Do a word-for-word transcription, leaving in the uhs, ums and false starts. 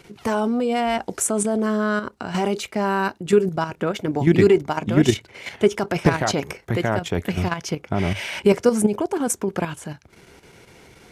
Tam je obsazená herečka Judith Bardoš, nebo Judith, Judith Bardoš, Judith. teďka Pecháček. Pechák, Pecháček. Teďka Pecháček. No. Ano. Jak to vzniklo, tahle spolupráce?